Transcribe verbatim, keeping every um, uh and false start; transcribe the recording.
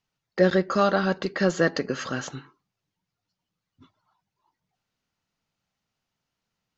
Der Rekorder hat die Kassette gefressen.